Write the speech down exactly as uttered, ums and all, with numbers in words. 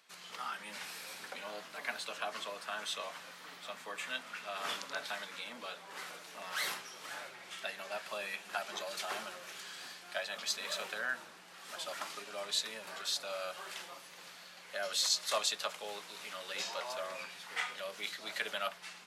No, I mean, you know, that, that kind of stuff happens all the time, so it's unfortunate um, that time in the game, but um, that, you know, that play happens all the time, and guys make mistakes out there, myself included, obviously, and just, uh, yeah, it was, it's obviously a tough goal, you know, late, but, um, you know, we, we could have been up